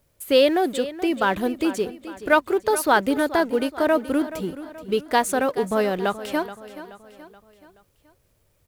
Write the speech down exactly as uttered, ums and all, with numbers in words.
ସେନ ଯୁକ୍ତି ବାଢ଼ନ୍ତି ଯେ ପ୍ରକୃତ ସ୍ୱାଧୀନତାଗୁଡ଼ିକର ବୃଦ୍ଧି ବିକାଶର ଉଭୟ ଲକ୍ଷ୍ୟ